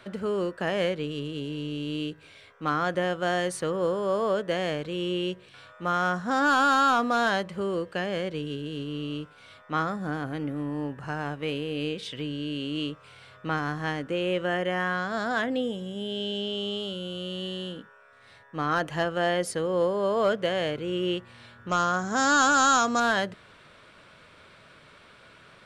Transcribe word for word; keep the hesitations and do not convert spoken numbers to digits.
मधुकरी Madhav सोदरी महामधुकरी महानुभवे Shri महादेवराणी Madhav सोदरी महामधु